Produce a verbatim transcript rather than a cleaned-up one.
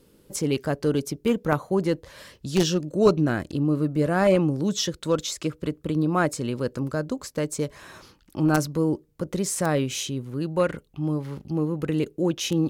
которые теперь проходят ежегодно, и мы выбираем лучших творческих предпринимателей. В этом году, кстати, у нас был потрясающий выбор. Мы, мы выбрали очень